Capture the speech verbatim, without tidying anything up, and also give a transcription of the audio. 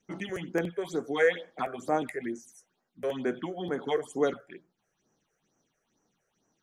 último intento se fue a Los Ángeles, donde tuvo mejor suerte.